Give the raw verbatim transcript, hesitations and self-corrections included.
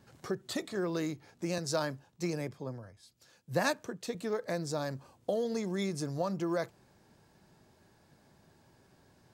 particularly the enzyme D N A polymerase. That particular enzyme only reads in one direction.